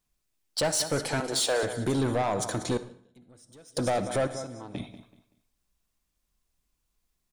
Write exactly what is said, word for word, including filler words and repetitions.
Jasper County Sheriff Billy Rawls concluded it was just about drugs and money.